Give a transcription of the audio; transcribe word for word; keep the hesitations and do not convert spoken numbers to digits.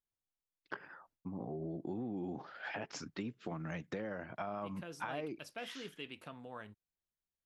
Ooh, ooh, that's a deep one right there. Um, Because like I especially if they become more in